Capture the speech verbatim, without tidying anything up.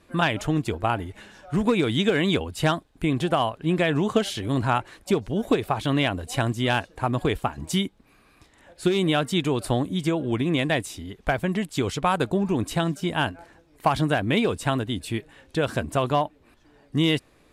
脉冲酒吧里，如果有一个人有枪，并知道应该如何使用它，就不会发生那样的枪击案，他们会反击。所以你要记住，从一九五零年代起，百分之九十八的公众枪击案发生在没有枪的地区，这很糟糕。你也